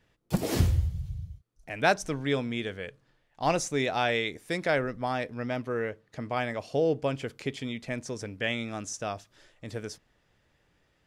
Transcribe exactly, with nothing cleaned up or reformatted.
And that's the real meat of it. Honestly, I think I re remember combining a whole bunch of kitchen utensils and banging on stuff into this